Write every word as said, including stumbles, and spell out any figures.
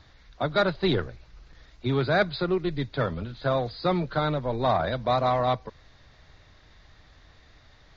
I've got a theory. He was absolutely determined to tell some kind of a lie about our operation.